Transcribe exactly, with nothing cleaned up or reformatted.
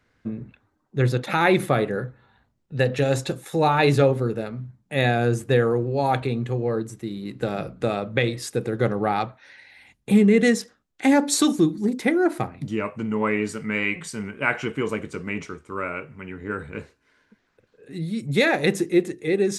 there's a TIE fighter that just flies over them as they're walking towards the the the base that they're going to rob, and it is absolutely terrifying. Yep, the noise it makes, and it actually feels like it's a major threat when you hear it. Y- Yeah, it's it's it is